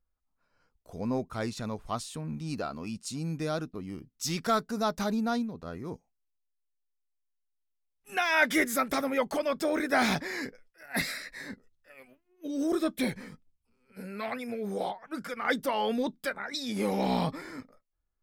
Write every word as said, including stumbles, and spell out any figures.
この会社のファッションリーダーの一員であるという自覚が足りないのだよ。なあ、刑事さん頼むよ、この通りだ。俺だって何も悪くないとは思ってないよ。